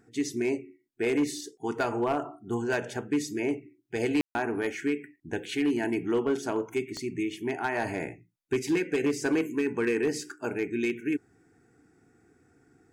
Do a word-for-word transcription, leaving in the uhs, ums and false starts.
जिसमें पेरिस होता हुआ दो हज़ार छब्बीस में पहली बार वैश्विक दक्षिण यानी ग्लोबल साउथ के किसी देश में आया है। पिछले पेरिस समिट में बड़े रिस्क और रेगुलेटरी